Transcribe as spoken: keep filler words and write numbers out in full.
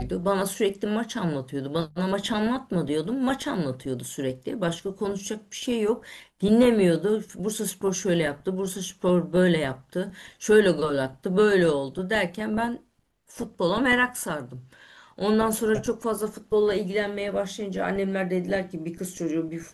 Bana sürekli maç anlatıyordu. Bana maç anlatma diyordum. Maç anlatıyordu sürekli. Başka konuşacak bir şey yok. Dinlemiyordu. Bursaspor şöyle yaptı. Bursaspor böyle yaptı. Şöyle gol attı. Böyle oldu derken ben futbola merak sardım. Ondan sonra çok fazla futbolla ilgilenmeye başlayınca annemler dediler ki bir kız çocuğu bir